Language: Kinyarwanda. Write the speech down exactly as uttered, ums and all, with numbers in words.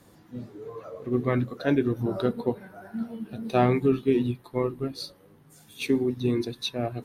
Urwo rwandiko kandi ruvuga ko hatangujwe igikorwa c'ubugenzacyaha.